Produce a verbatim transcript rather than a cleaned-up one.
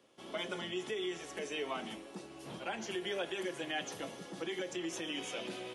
поэтому везде ездит с хозяевами. Раньше любила бегать за мячиком, прыгать и веселиться.